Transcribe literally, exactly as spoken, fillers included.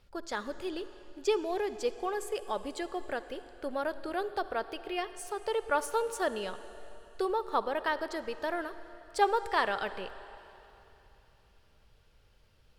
କୁ ଚାହୁଁଥିଲି ଯେ ମୋର ଯେକୌଣସି ଅଭିଯୋଗ ପ୍ରତି ତୁମର ତୁରନ୍ତ ପ୍ରତିକ୍ରିୟା ସତରେ ପ୍ରଶଂସନୀୟ। ତୁମ ଖବରକାଗଜ ବିତରଣ ଚମତ୍କାର ଅଟେ।